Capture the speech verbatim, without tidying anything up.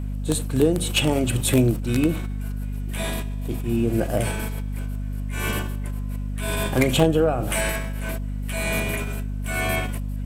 Just learn to change between D, the E and the A. And then change around.